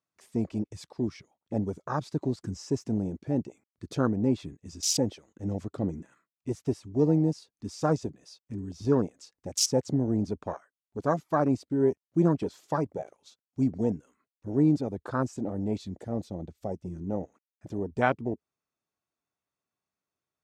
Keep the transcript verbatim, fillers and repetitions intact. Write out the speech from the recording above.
thinking is crucial, and with obstacles consistently impending, determination is essential in overcoming them. It's this willingness, decisiveness, and resilience that sets Marines apart. With our fighting spirit, we don't just fight battles, we win them. Marines are the constant our nation counts on to fight the unknown, and through adaptable